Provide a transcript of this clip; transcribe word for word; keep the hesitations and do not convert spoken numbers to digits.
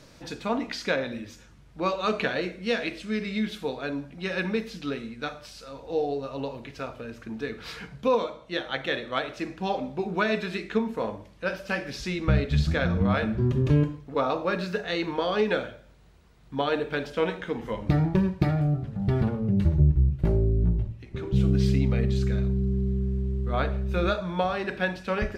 Pentatonic scale is, well, okay, yeah, it's really useful, and yeah, admittedly, that's all that a lot of guitar players can do. But yeah, I get it, right? It's important, but where does it come from? Let's take the C major scale, right? Well, where does the A minor, minor pentatonic come from? It comes from the C major scale, right? So that minor pentatonic,